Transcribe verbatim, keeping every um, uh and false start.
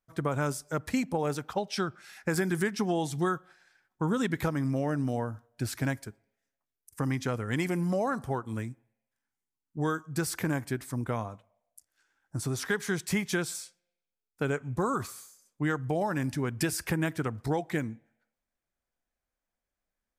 about as a people, as a culture, as individuals, we're, we're really becoming more and more disconnected from each other. And even more importantly, we're disconnected from God. And so the scriptures teach us that at birth, we are born into a disconnected, a broken,